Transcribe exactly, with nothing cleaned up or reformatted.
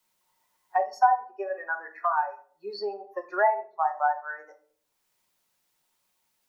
I decided to give it another try using the Dragonfly library that